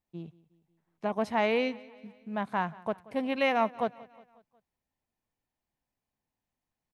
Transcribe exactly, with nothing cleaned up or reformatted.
เราก็ใช้มาค่ะกดเครื่องคิดเลขเอากด